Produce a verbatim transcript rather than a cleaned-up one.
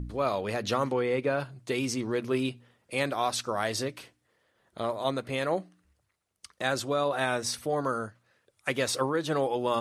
Well, we had John Boyega, Daisy Ridley, and Oscar Isaac uh, on the panel, as well as former, I guess, original alum